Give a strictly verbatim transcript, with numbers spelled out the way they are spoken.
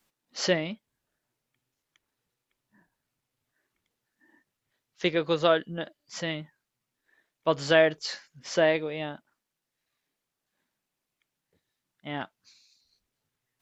Sim. Fica com os olhos. na- Sim. Para o deserto. Cego. Yeah. Yeah.